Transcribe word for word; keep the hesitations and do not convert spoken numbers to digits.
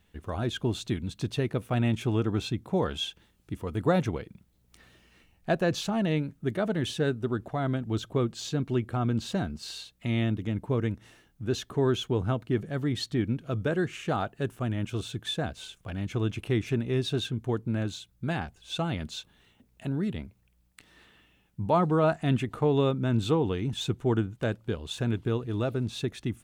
for high school students to take a financial literacy course before they graduate. At that signing, the governor said the requirement was, quote, simply common sense, and, again quoting, this course will help give every student a better shot at financial success. Financial education is as important as math, science, and reading. Barbara Angicola Manzoli supported that bill, Senate Bill eleven sixty-five.